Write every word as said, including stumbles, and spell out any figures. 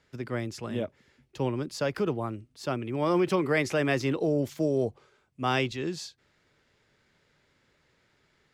for the Grand Slam yep. tournament. So he could have won so many more. And we're talking Grand Slam as in all four majors.